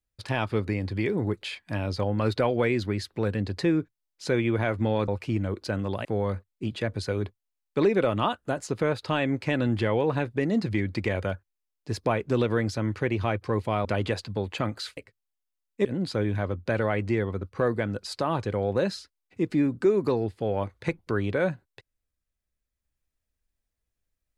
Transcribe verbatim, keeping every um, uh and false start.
half of the interview, which, as almost always, we split into two, so you have more keynotes and the like for each episode. Believe it or not, that's the first time Ken and Joel have been interviewed together, despite delivering some pretty high-profile digestible chunks. So you have a better idea of the program that started all this. If you Google for Pick Breeder,